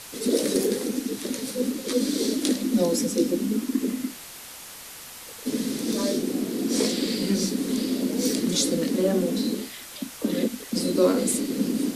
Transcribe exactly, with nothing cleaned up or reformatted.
Nggak usah sibuk. Ništa ne, nemamo. Izvodovam se.